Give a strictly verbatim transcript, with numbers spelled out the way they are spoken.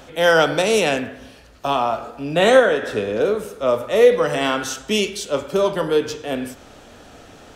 Aramaean uh, narrative of Abraham speaks of pilgrimage and